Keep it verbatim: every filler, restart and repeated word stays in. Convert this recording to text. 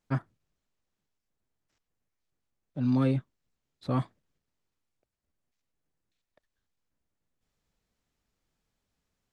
صح. المية. صح.